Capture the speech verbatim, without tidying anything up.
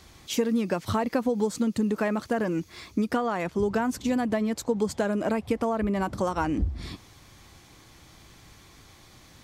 Чернигов, Харьков облысының түндік аймақтарын, Николаев, Луганск жана Донецк облыстарын ракеталар менен аткылаган.